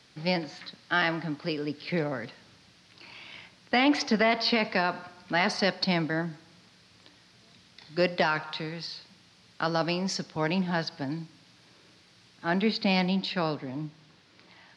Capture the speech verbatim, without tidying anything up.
Convinced I'm completely cured. Thanks to that checkup last September, good doctors, a loving, supporting husband, understanding children,